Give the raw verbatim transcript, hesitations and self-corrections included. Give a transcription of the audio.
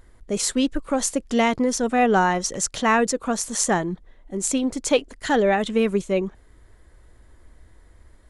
They sweep across the gladness of our lives as clouds across the sun, and seem to take the colour out of everything.